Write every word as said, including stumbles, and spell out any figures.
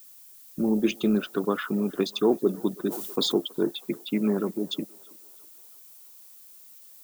Мы убеждены, что ваша мудрость и опыт будут способствовать эффективной работе.